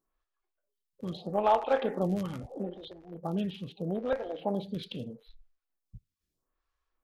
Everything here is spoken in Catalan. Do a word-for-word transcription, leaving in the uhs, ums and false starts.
Qualsevol altra que promogui el desenvolupament sostenible de les zones pesqueres.